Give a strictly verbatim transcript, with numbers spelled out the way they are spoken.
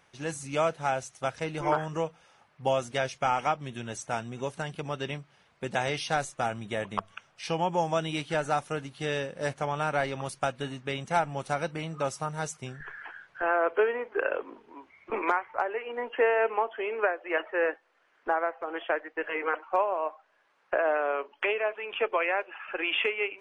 مجلس زیاد هست و خیلی ها اون رو بازگشت به عقب میدونستن، میگفتن که ما داریم به دهه شصت برمیگردیم. شما به عنوان یکی از افرادی که احتمالاً رأی مثبت دادید به این طرح، معتقد به این داستان هستین؟ ببینید، مسئله اینه که ما تو این وضعیت نوسان شدید قیمت‌ها، غیر از این که باید ریشه این